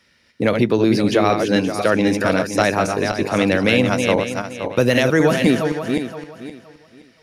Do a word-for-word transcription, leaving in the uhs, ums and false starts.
you know, people losing jobs and then starting these kind of side hustles becoming their main hustle. But then everyone who